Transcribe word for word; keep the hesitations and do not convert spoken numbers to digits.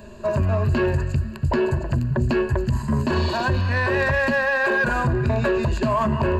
I get a vision.